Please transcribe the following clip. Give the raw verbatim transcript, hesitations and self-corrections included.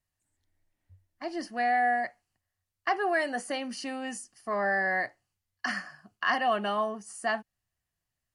I just wear, I've been wearing the same shoes for, I don't know, seven.